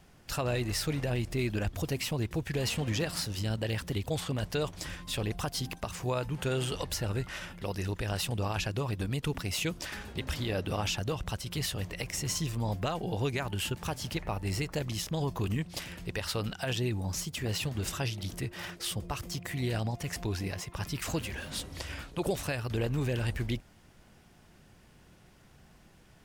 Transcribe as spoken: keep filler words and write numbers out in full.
Le travail des solidarités et de la protection des populations du Gers vient d'alerter les consommateurs sur les pratiques parfois douteuses observées lors des opérations de rachat d'or et de métaux précieux. Les prix de rachat d'or pratiqués seraient excessivement bas au regard de ceux pratiqués par des établissements reconnus. Les personnes âgées ou en situation de fragilité sont particulièrement exposées à ces pratiques frauduleuses. Nos confrères de la Nouvelle République